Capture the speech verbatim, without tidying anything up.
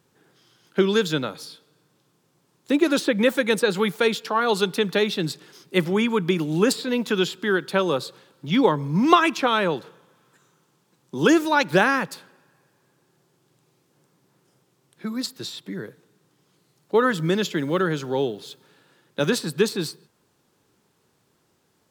who lives in us. Think of the significance as we face trials and temptations if we would be listening to the Spirit tell us, you are my child. Live like that. Who is the Spirit? What are his ministry and what are his roles? Now this is, this is